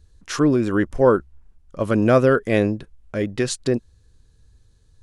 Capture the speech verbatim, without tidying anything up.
truly the report of another and a distant